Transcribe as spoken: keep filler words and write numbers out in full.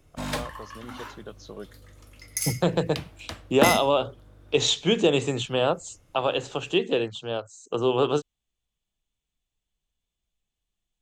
Aber das nehme ich jetzt wieder zurück. Ja, aber es spürt ja nicht den Schmerz, aber es versteht ja den Schmerz. Also, was